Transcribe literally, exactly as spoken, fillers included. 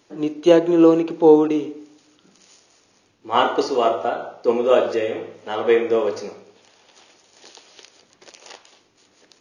నిత్యాగ్నిలోనికి పోవుడి. Mark సువార్త తొమ్మిదో అధ్యాయం నలభై ఎనిమిదో వచనం.